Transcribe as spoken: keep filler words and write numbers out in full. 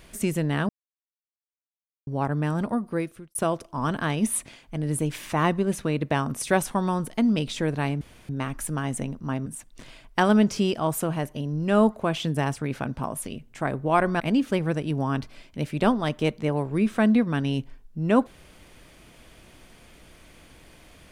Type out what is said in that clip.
Season now, watermelon or grapefruit salt on ice, and it is a fabulous way to balance stress hormones and make sure that I am maximizing my moods. L M N T also has a no questions asked refund policy. Try watermelon, any flavor that you want, and if you don't like it, they will refund your money. No